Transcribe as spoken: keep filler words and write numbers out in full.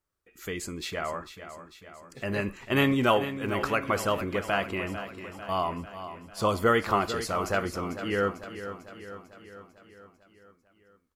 face in the shower, and then and then you know and then collect myself and get back in. Um, so I was very conscious. I was having some ear.